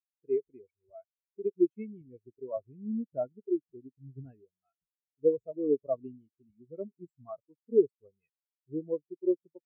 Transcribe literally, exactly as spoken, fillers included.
прежнего. Переключение между приложениями также происходит мгновенно. Голосовое управление телевизором и смарт-устройствами. Вы можете просто